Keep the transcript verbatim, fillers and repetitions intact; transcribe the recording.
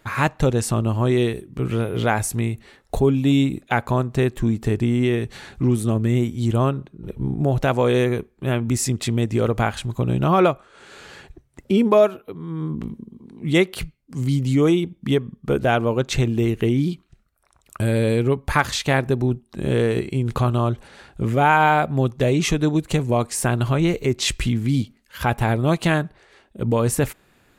حتی رسانه‌های رسمی کلی اکانت توییتری روزنامه ایران محتوای بیسیمچی مدیا رو پخش میکنه اینا. حالا این بار یک ویدیویی در واقع چهل دقیقه‌ای رو پخش کرده بود این کانال و مدعی شده بود که واکسن های اچ پی وی خطرناکن، باعث